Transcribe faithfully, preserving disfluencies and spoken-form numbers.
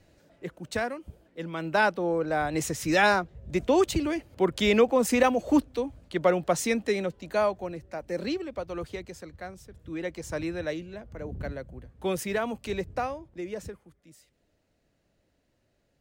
Escucharon el mandato, la necesidad de todo Chiloé, porque no consideramos justo que para un paciente diagnosticado con esta terrible patología que es el cáncer tuviera que salir de la isla para buscar la cura. Consideramos que el Estado debía hacer justicia.